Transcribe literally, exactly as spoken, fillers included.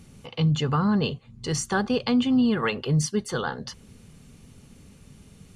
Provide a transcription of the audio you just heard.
and Giovanni to study engineering in Switzerland.